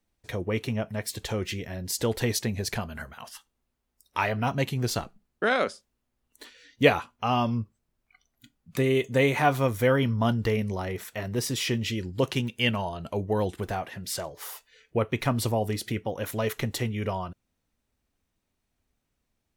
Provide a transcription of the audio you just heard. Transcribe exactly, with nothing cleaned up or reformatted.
waking up next to Toji and still tasting his cum in her mouth. I am not making this up. Gross. Yeah. Um, they they have a very mundane life, and this is Shinji looking in on a world without himself. What becomes of all these people if life continued on?